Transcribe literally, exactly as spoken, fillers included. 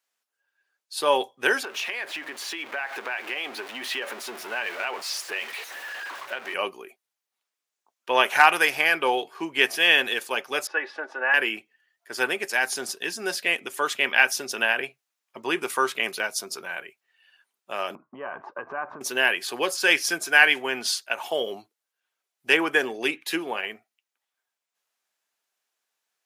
So there's a chance you could see back-to-back games of U C F and Cincinnati. That would stink. That'd be ugly. But, like, how do they handle who gets in if, like, let's say Cincinnati, because I think it's at Cincinnati. Isn't this game, the first game at Cincinnati? I believe the first game's at Cincinnati. Uh, yeah, it's, it's at Cincinnati. So let's say Cincinnati wins at home. They would then leap Tulane.